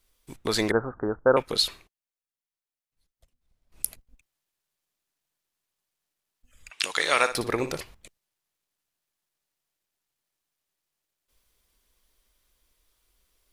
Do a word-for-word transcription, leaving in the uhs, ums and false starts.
los ingresos que yo espero, pues ok, ahora tu pregunta.